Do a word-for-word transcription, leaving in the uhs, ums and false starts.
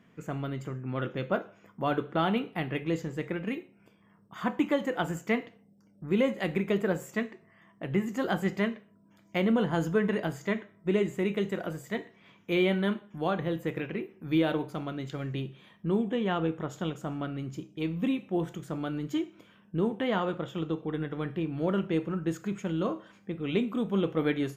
సంబంధించినటువంటి model paper. వాడు planning and regulation secretary, horticulture assistant, village agriculture assistant, digital assistant, animal husbandry assistant, village sericulture assistant, ANM, ward health secretary, విఆర్ఓకి సంబంధించినటువంటి నూట యాభై ప్రశ్నలకు సంబంధించి every పోస్టుకు సంబంధించి నూట యాభై ప్రశ్నలతో కూడినటువంటి మోడల్ పేపర్ను డిస్క్రిప్షన్లో మీకు లింక్ రూపంలో ప్రొవైడ్ చేస్తాను.